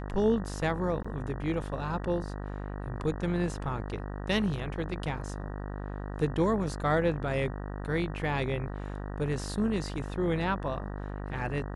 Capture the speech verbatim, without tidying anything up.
pulled several of the beautiful apples, and put them in his pocket. Then he entered the castle. The door was guarded by a great dragon, but as soon as he threw an apple at it,